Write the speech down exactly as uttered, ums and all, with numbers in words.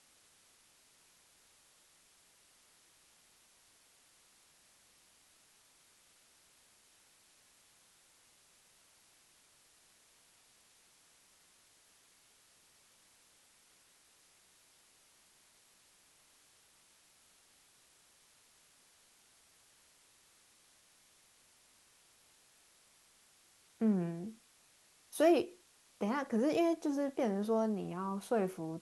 嗯，所以等一下，可是因为就是变成说你要说服